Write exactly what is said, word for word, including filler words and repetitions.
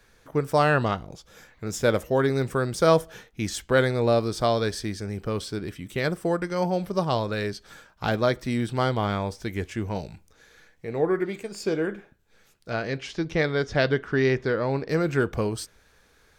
frequent flyer miles. And instead of hoarding them for himself, he's spreading the love this holiday season. He posted, "If you can't afford to go home for the holidays, I'd like to use my miles to get you home." In order to be considered, uh, interested candidates had to create their own Imager post.